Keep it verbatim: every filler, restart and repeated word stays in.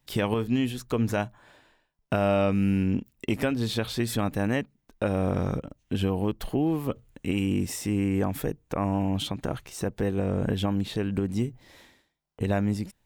qui est revenu juste comme ça. Euh, et quand j'ai cherché sur Internet, euh, je retrouve, et c'est en fait un chanteur qui s'appelle Jean-Michel Daudier. Et la musique